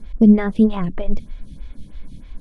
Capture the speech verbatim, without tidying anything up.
but nothing happened.